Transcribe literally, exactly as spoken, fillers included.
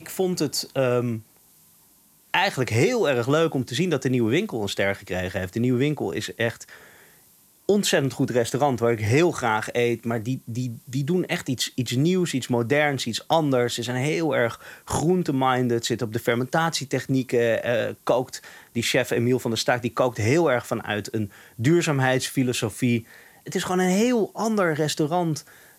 Ik vond het um, eigenlijk heel erg leuk om te zien dat de Nieuwe Winkel een ster gekregen heeft. De Nieuwe Winkel is echt ontzettend goed restaurant waar ik heel graag eet. Maar die, die, die doen echt iets, iets nieuws, iets moderns, iets anders. Ze zijn heel erg groente-minded, zitten op de fermentatietechnieken. Uh, kookt, die chef Emiel van der Staak, die kookt heel erg vanuit een duurzaamheidsfilosofie. Het is gewoon een heel ander restaurant